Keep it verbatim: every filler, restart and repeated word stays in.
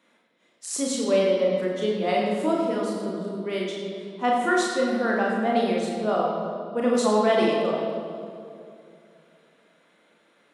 Situated in Virginia in the foothills of the Blue Ridge, had first been heard of many years ago, when it was already a going.